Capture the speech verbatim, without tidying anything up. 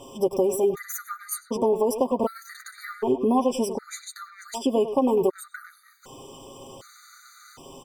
gdy ktoś zainteresowany w wojskach obronnych może się zgłosić do właściwej komendy.